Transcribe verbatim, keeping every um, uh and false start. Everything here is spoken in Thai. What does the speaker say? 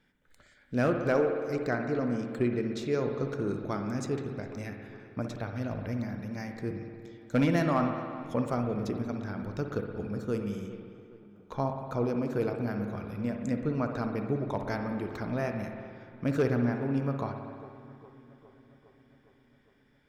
แล้วแล้วไอ้การที่เรามี credential ก็คือความน่าเชื่อถือแบบนี้มันจะทำให้เราได้งานได้ง่ายขึ้นคราวนี้แน่นอนคนฟังผมจะมีคำถามบอกถ้าเกิดผมไม่เคยมีข้อเขาเรียกไม่เคยรับงานมาก่อนเลยเนี่ยเนี่ยเพิ่งมาทำเป็นผู้ประกอบการวันหยุดครั้งแรกเนี่ยไม่เคยทำงานพวกนี้มาก่อน